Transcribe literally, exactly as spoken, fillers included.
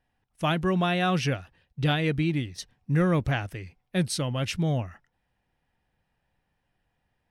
fibromyalgia, diabetes, neuropathy, and so much more.